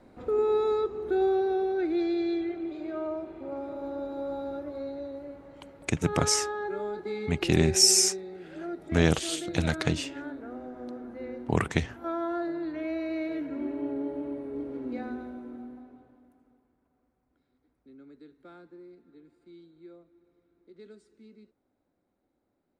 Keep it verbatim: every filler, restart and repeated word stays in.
¿Qué te pasa? ¿Me quieres ver en la calle? ¿Por qué? Nel nome del Padre, del Figlio e dello Spirito